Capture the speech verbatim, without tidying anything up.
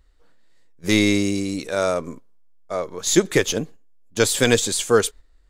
The um, uh, Soup Kitchen just finished its first